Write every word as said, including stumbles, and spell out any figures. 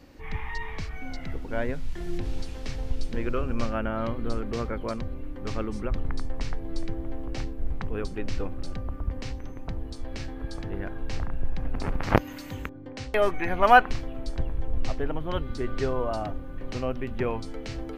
Kayo may gado lima ka na duha, duha ka kuan duha ka lublak tuyok dito iya og salamat apil na masunod video uh, sunod video